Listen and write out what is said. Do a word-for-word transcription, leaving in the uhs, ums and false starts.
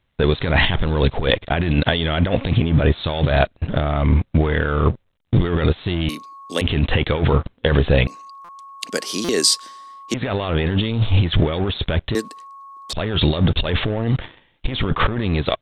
that was going to happen really quick. I didn't, I, you know, I don't think anybody saw that um, where we were going to see Lincoln take over everything. But he is, he's got a lot of energy. He's well respected. Players love to play for him. His recruiting is